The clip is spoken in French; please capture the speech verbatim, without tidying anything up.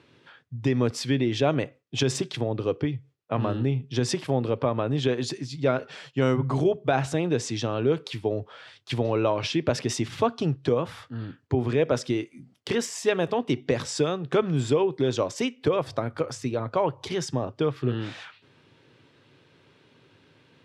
démotiver les gens, mais je sais qu'ils vont dropper à un mm. moment donné. Je sais qu'ils vont dropper à un moment donné. Il y a, y a un gros bassin de ces gens-là qui vont, qui vont lâcher parce que c'est fucking tough, mm. pour vrai, parce que Chris, si, admettons, t'es personne, comme nous autres, là, genre, c'est tough, c'est encore, c'est encore crissement tough, là. Mm.